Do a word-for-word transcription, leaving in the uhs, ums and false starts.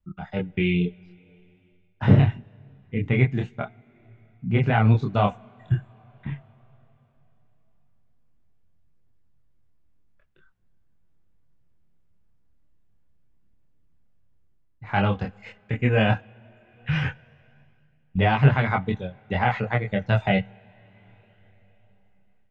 بحب ايه؟ انت جيت لي في جيت لي على نقطة ضعف. حلاوتك انت كده. دي احلى حاجة حبيتها، دي احلى حاجة اكلتها في حياتي.